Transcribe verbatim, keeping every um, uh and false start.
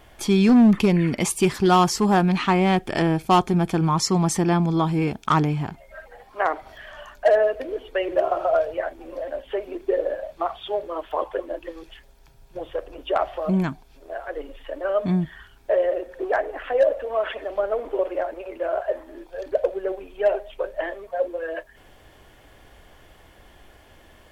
يمكن استخلاصها من حياة فاطمة المعصومة سلام الله عليها؟ نعم، بالنسبة إلى يعني سيد معصومة فاطمة بنت موسى بن جعفر نعم. عليه السلام م. يعني حياتها حينما ننظر يعني إلى الأولويات والأهم